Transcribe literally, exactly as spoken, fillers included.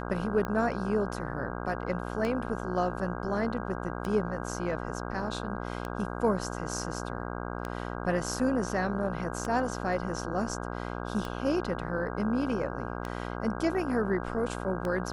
But he would not yield to her, but inflamed with love and blinded with the vehemency of his passion, he forced his sister. But as soon as Amnon had satisfied his lust, he hated her immediately, and giving her reproachful words,